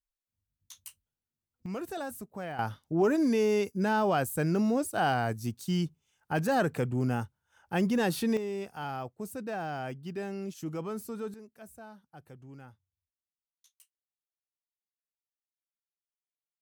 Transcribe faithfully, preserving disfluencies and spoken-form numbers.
Murtala Square wuri ne na wasannin motsa jiki a jihar Kaduna. An gina shi ne a kusa da gidan shugaban sojojin ƙasa a Kaduna.